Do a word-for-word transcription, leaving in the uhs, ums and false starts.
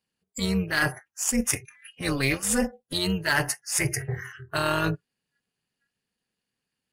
in that city. He lives in that city. Uh,